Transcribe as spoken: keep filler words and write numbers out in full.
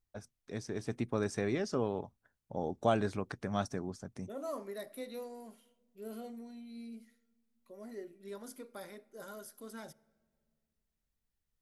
es- ese, ese tipo de series o, o cuál es lo que te más te gusta a ti? No, no, mira que yo, yo soy muy, ¿cómo se dice? Digamos que para esas cosas